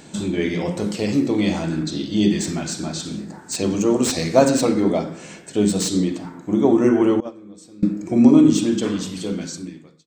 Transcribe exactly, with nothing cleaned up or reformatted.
성도에게 어떻게 행동해야 하는지 이에 대해서 말씀하십니다. 세부적으로 세 가지 설교가 들어있었습니다. 우리가 오늘 보려고 하는 것은 본문은 이십일 절 이십이 절 말씀을 읽었죠.